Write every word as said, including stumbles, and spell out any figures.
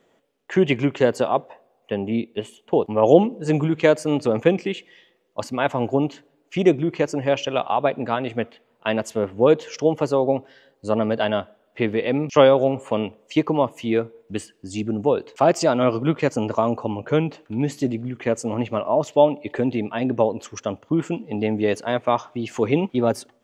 kühlt die Glühkerze ab, denn die ist tot. Und warum sind Glühkerzen so empfindlich? Aus dem einfachen Grund, viele Glühkerzenhersteller arbeiten gar nicht mit einer zwölf Volt Stromversorgung, sondern mit einer P W M-Steuerung von vier Komma vier bis sieben Volt. Falls ihr an eure Glühkerzen drankommen könnt, müsst ihr die Glühkerzen noch nicht mal ausbauen. Ihr könnt die im eingebauten Zustand prüfen, indem wir jetzt einfach, wie vorhin, jeweils